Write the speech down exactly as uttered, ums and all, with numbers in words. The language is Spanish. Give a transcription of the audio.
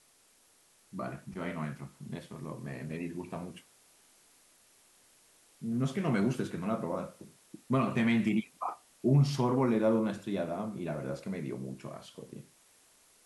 Vale, yo ahí no entro. Eso lo, me, me disgusta mucho. No es que no me guste, es que no la he probado. Bueno, te mentiría. Un sorbo le he dado una estrella Damm y la verdad es que me dio mucho asco, tío.